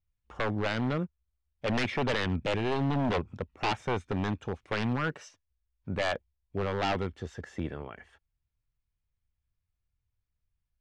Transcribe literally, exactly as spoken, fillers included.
program them, and make sure that I embedded in them the, the process, the mental frameworks that would allow them to succeed in life.